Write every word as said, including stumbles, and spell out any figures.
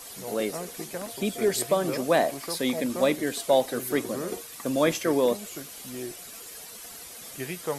Lazy. Keep your sponge wet so you can wipe your spalter frequently. The moisture will